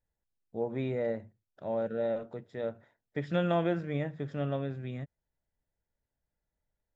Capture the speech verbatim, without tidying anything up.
वो भी है। और अ, कुछ फिक्शनल नॉवेल्स भी हैं, फिक्शनल नॉवेल्स भी हैं।